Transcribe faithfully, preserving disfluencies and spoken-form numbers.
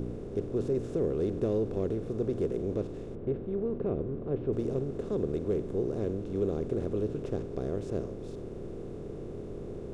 It was a thoroughly dull party from the beginning, but if you will come, I shall be uncommonly grateful, and you and I can have a little chat by ourselves.